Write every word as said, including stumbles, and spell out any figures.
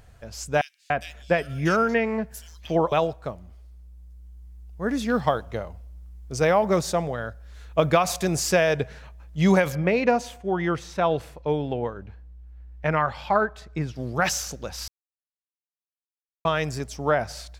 that, that, that yearning for welcome. Where does your heart go? Because they all go somewhere. Augustine said, "You have made us for yourself, O Lord, and our heart is restless." Finds its rest.